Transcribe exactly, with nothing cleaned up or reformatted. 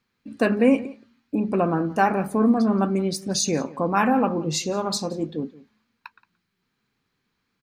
També implementà reformes en l'administració, com ara l'abolició de la servitud.